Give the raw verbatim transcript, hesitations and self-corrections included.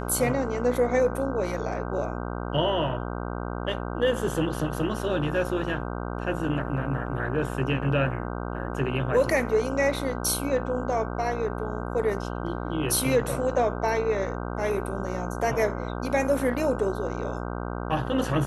前两年的时候还有中国也来过。哦，哎，那是什么什么什么时候？你再说一下，它是哪哪哪哪个时间段？呃，这个烟花节？我感觉应该是七月中到八月中，或者七月初到八月八月中的样子，大概一般都是六周左右。啊，这么长时